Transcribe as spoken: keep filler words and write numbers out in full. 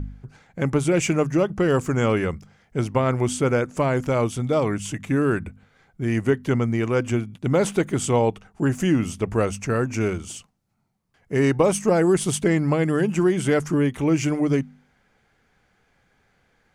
and possession of drug paraphernalia. His bond was set at five thousand dollars secured. The victim in the alleged domestic assault refused to press charges. A bus driver sustained minor injuries after a collision with a